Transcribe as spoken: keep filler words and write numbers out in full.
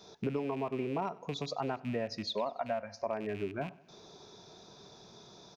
Gedung nomor lima khusus anak beasiswa, ada restorannya juga.